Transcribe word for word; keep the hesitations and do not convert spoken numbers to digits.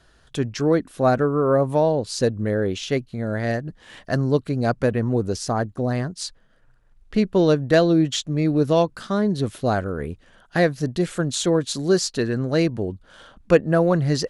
"Adroit flatterer of all," said Mary, shaking her head and looking up at him with a side glance. "People have deluged me with all kinds of flattery. I have the different sorts listed and labeled, but no one has